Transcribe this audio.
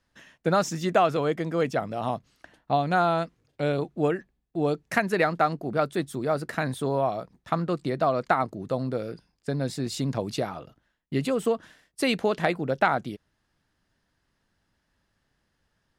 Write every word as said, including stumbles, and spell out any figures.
等到时机到的时候，我会跟各位讲的哈。好，那呃，我我看这两档股票，最主要是看说啊，他们都跌到了大股东的真的是心头价了。也就是说，这一波台股的大跌，